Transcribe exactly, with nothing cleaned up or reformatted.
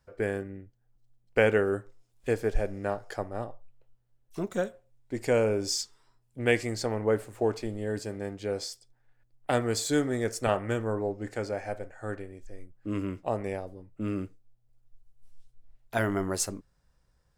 been better if it had not come out. Okay. Because making someone wait for fourteen years and then just, I'm assuming it's not memorable because I haven't heard anything mm-hmm. on the album. Mm-hmm. I remember some